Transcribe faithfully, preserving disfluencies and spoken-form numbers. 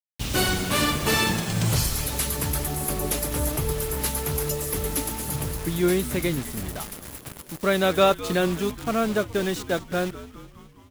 브이오에이 세계뉴스입니다. 우크라이나가 지난주 탈환 작전을 시작한